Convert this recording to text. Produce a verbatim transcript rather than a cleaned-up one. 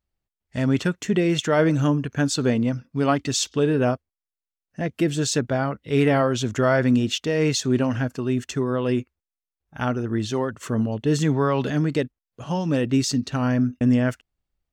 And we took two days driving home to Pennsylvania. We like to split it up. That gives us about eight hours of driving each day, so we don't have to leave too early out of the resort from Walt Disney World, and we get home at a decent time in the afternoon.